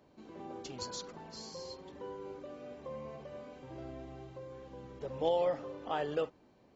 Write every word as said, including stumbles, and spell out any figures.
of Jesus Christ. The more I look